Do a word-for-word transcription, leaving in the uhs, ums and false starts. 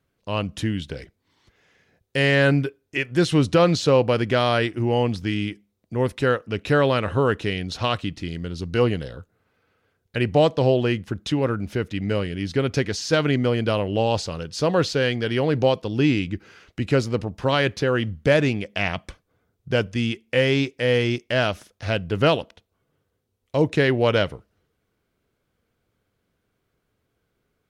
on Tuesday. And it, this was done so by the guy who owns the North Car- the Carolina Hurricanes hockey team and is a billionaire. And he bought the whole league for two hundred fifty million dollars. He's going to take a seventy million dollars loss on it. Some are saying that he only bought the league because of the proprietary betting app that the A A F had developed. Okay, whatever.